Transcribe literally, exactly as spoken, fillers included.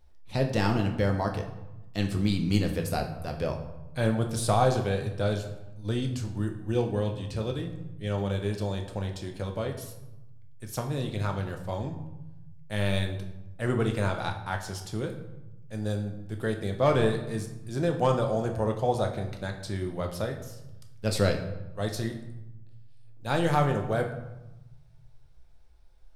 head down in a bear market. And for me, MENA fits that that bill. And with the size of it, it does lead to re- real world utility. You know, when it is only twenty-two kilobytes, it's something that you can have on your phone and everybody can have a- access to it. And then the great thing about it is, isn't it one of the only protocols that can connect to websites? That's right. Right. So you, now you're having a web